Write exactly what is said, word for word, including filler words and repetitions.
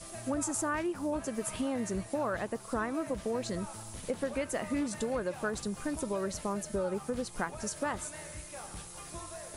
When society holds up its hands in horror at the crime of abortion, it forgets at whose door the first and principal responsibility for this practice rests.